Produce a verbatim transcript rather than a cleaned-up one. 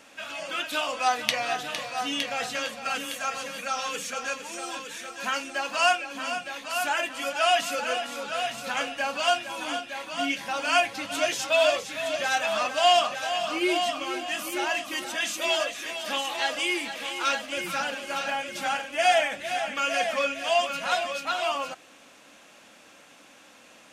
دو تا برگشت تیغش از بستم رها شده بود، تندبان بود سر جدا شده بود، تندبان بود بیخبر که چه شد، در هوا گیج مانده سر که چه شد، تا علی عزم سر زدن کرده ملک الموت هم